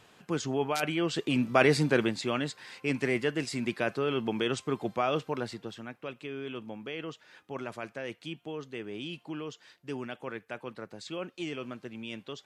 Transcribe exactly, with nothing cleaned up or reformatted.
pues hubo varios, in, varias intervenciones, entre ellas del Sindicato de los Bomberos, preocupados por la situación actual que viven los bomberos, por la falta de equipos, de vehículos, de una correcta contratación y de los mantenimientos